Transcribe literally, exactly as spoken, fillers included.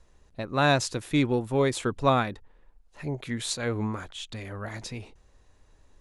At last a feeble voice replied, "Thank you so much, dear Ratty."